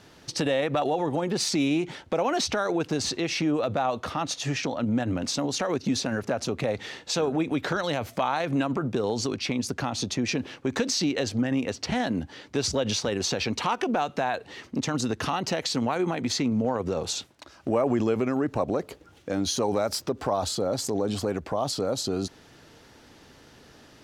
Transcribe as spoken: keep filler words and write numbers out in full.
today about what we're going to see, but I want to start with this issue about constitutional amendments. And we'll start with you, Senator, if that's okay. So we, we currently have five numbered bills that would change the Constitution. We could see as many as ten this legislative session. Talk about that in terms of the context and why we might be seeing more of those. Well, we live in a republic, and so that's the process. The legislative process is